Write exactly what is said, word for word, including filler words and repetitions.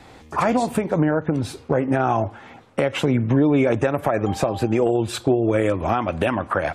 I don't think Americans right now actually really identify themselves in the old school way of, I'm a Democrat.